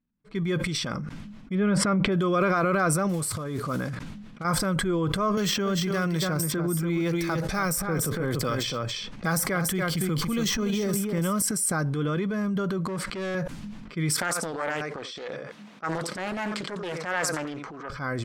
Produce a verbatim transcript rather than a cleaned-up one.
که بیا پیشم. میدونستم که دوباره قراره ازم عذرخواهی کنه. رفتم توی اتاقش و دیدم نشسته بود روی یه تپه از خرت و پرتاش. دست کرد توی کیف پولش و یه اسکناس صد دلاری بهم داد و گفت که کریسمس مبارک باشه و مطمئنم که تو بهتر از من این پول رو خرج